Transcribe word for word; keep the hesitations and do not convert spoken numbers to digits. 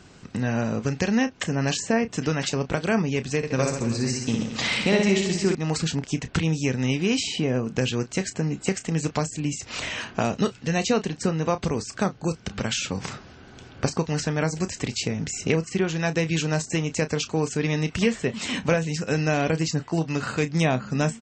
в интернет, на наш сайт до начала программы, я обязательно воспользуюсь ими. Я надеюсь, что сегодня мы услышим какие-то премьерные вещи, даже вот текстами, текстами запаслись. Ну, для начала традиционный вопрос. Как год-то прошел? Поскольку мы с вами раз в год встречаемся. Я вот Сережу иногда вижу на сцене театра школы современной пьесы в различ... на различных клубных днях, на